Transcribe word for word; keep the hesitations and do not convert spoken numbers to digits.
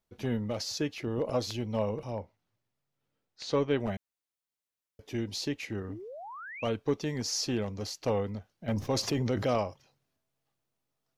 tomb was secure, as you know. Oh. So they went the tomb secure by putting a seal on the stone and posting the guard.